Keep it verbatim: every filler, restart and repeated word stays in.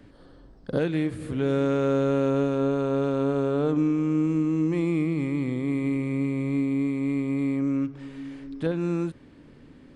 ألف لام ميم.